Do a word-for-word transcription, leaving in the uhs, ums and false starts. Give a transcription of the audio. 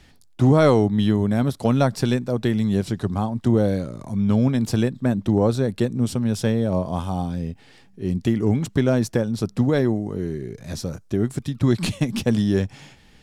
Du har jo, Mio, nærmest grundlagt talentafdelingen i F C København. Du er om nogen en talentmand. Du er også agent nu, som jeg sagde, og, og har øh, en del unge spillere i stallen, så du er jo, øh, altså, det er jo ikke fordi, du ikke kan lide,